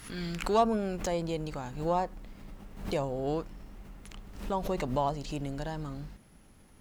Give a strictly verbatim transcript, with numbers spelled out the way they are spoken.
อืมกูว่ามึงใจเย็นดีกว่าคือว่าเดี๋ยวลองคุยกับบอสอีกทีนึงก็ได้มั้ง